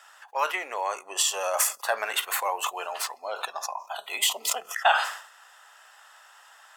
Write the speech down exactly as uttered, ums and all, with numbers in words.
Well, I do know it was uh, ten minutes before I was going home from work, and I thought, I'd do something.